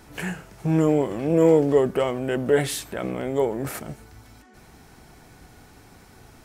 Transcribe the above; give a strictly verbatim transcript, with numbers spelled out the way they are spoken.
Nå, något av det bästa med golfen.